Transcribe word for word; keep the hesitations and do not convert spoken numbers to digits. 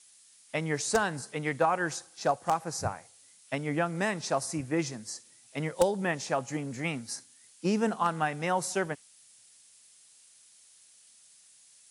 And your sons and your daughters shall prophesy, and your young men shall see visions, and your old men shall dream dreams. Even on my male servant